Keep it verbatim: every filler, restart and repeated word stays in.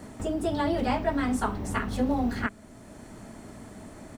จริงๆแล้วอยู่ได้ประมาณ สองถึงสาม ชั่วโมงค่ะ